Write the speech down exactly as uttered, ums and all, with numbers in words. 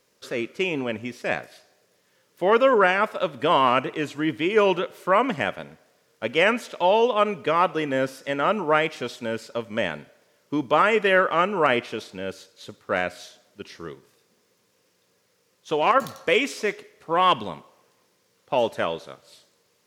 verse eighteen when he says, "For the wrath of God is revealed from heaven against all ungodliness and unrighteousness of men, who by their unrighteousness suppress the truth." So our basic problem, Paul tells us,